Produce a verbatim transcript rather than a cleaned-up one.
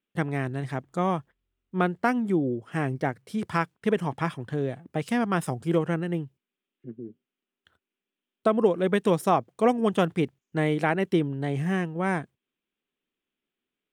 ทำงานนั้นครับก็มันตั้งอยู่ห่างจากที่พักที่เป็นหอพักของเธออะไปแค่ประมาณสองกิโลเท่านั้นเองอือฮึตำรวจเลยไปตรวจสอบกล้องวงจรปิดในร้านไอติมในห้างว่า